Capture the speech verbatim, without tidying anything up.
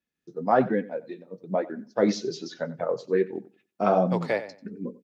the migrant, you know, the migrant crisis is kind of how it's labeled. Um, okay.